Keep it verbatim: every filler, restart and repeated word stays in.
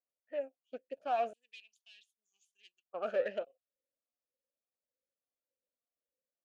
Fıkra tarzını benimsersiniz o sırada falan ya.